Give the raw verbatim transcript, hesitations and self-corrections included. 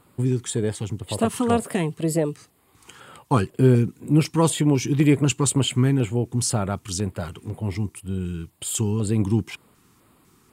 dúvida de que o C D S faz muita falta. Está a falar de quem, por exemplo? Olha, nos próximos, eu diria que nas próximas semanas vou começar a apresentar um conjunto de pessoas em grupos